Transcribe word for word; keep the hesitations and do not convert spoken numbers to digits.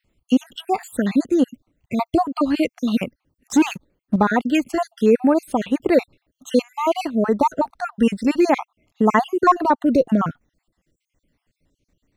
ᱤᱧ ᱤᱧᱟᱹᱜ ᱥᱟᱹᱦᱤᱫ ᱤᱧ ᱮᱴᱚᱜ ᱫᱚᱦᱚᱭᱮᱫ ᱛᱟᱦᱮᱸᱫ ᱡᱮ ᱵᱟᱨ ᱜᱮᱥᱟᱭ ᱜᱮ ᱢᱚᱬᱮ ᱥᱟᱹᱦᱤᱛ ᱨᱮ ᱪᱮᱱᱱᱟᱭ ᱨᱮ ᱦᱚᱭᱫᱟᱜ ᱚᱠᱛᱚ ᱵᱤᱡᱽᱞᱤ ᱨᱮᱭᱟᱜ ᱞᱟᱭᱤᱱ ᱵᱟᱝ ᱨᱟᱹᱯᱩᱫᱚᱜ ᱢᱟ ᱾